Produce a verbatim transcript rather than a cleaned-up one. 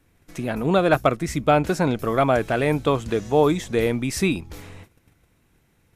una de las participantes en el programa de talentos The Voice de N B C.